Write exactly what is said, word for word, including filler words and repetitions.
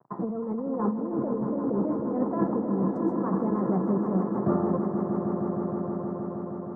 Era una niña muy inteligente y despierta que con sus marcianas de aceite.